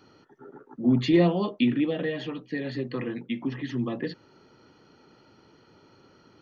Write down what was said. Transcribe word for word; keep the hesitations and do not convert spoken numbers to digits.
Gutxiago, irribarrea sortzera zetorren ikuskizun batez arituko dira.